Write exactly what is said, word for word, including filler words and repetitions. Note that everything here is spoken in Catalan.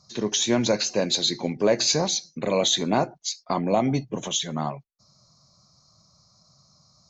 Instruccions extenses i complexes relacionats amb l'àmbit professional.